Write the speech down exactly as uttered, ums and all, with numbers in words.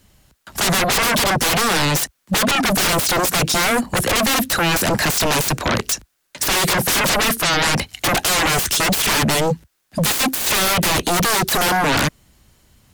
For the one hundred thirty years, we've been providing students like you with innovative tools and customized support. So you can find your way forward and always keep striving. Visit C A dot E D U to learn more.